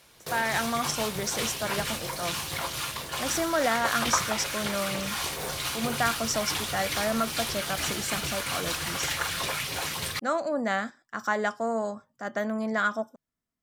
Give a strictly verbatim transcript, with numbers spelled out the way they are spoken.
Para ang mga soldiers sa istorya kong ito. Nagsimula ang stress ko nung pumunta ako sa ospital para magpa-check up sa isang psychologist. Noong una, akala ko tatanungin lang ako